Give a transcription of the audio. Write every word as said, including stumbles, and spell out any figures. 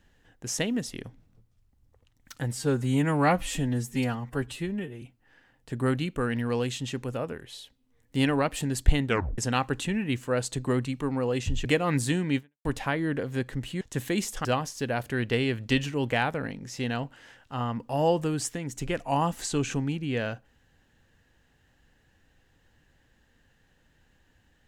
the same as you. And so the interruption is the opportunity to grow deeper in your relationship with others. The interruption, this pandemic, is an opportunity for us to grow deeper in relationship. Get on Zoom, even if we're tired of the computer, to FaceTime, exhausted after a day of digital gatherings, you know, um, all those things, to get off social media.